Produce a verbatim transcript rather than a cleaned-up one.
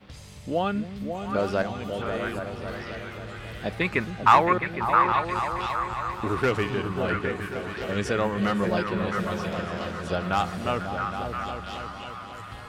One. Because I only played. I think an hour. Really didn't like it. At least I don't remember liking it because I'm not. I'm not a fan.